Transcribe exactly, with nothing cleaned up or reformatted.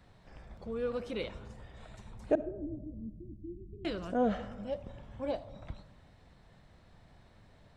紅葉が綺麗や。綺麗じゃない？あれ、あれ。